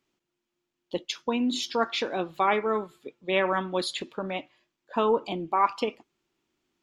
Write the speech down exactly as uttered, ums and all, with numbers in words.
The twin structure of Virovarum was to permit coenbotic